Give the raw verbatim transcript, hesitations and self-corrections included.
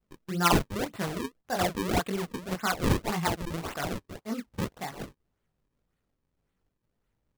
not the attorney, but I do marketing season currently, and I have a new start in Kathy.